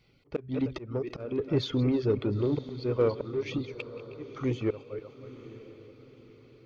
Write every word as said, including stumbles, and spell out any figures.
Cette habileté mentale est soumise à de nombreuses erreurs logiques et plusieurs rues.